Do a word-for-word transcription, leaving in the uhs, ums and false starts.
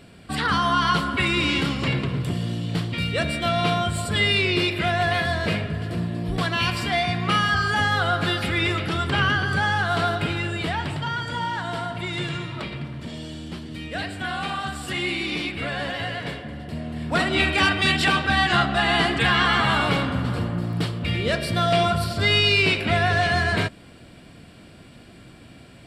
It's no